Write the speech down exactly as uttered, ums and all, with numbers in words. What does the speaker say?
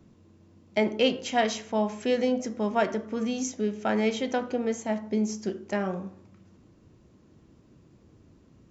an eighth charge for failing to provide the police with financial documents has been stood down